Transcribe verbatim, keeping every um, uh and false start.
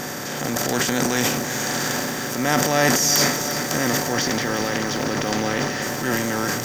unfortunately. The map lights, and of course the interior lighting as well, the dome light, rearview mirror,